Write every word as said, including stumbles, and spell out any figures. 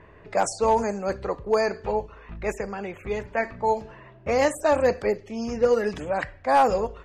Picazón en nuestro cuerpo que se manifiesta con ese repetido del rascado